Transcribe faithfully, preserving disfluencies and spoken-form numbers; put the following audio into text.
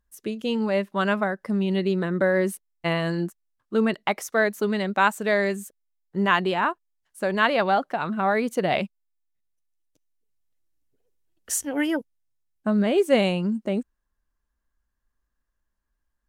speaking with one of our community members and Lumen experts, Lumen ambassadors, Nadia. So Nadia, welcome. How are you today? How are you? Amazing. Thanks.